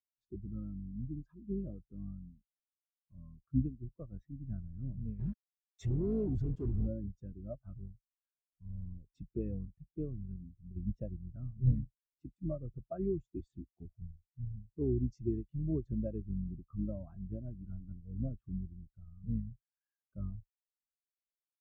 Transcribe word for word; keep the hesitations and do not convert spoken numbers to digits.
드러나는 이중 삼중의 어떤 어, 긍정적 효과가 생기잖아요. 네. 제일 우선적으로 드러나는 일자리가 바로 어, 집배원, 택배원 이런 분들의 일자리입니다. 네. 집집마다 더 빨리 올 수도 있을 거고 음. 또 우리 집에 이렇게 행복을 전달해 주는 분들이 건강하고 안전하게 일한다는 거 얼마나 좋은 일입니까? 네. 그러니까